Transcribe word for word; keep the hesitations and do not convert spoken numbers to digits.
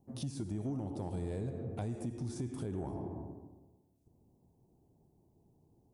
qui se déroule en temps réel, a été poussé très loin.